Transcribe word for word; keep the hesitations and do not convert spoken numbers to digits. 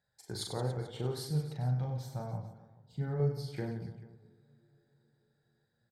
described by Joseph Campbell Snell, Hero's Journey.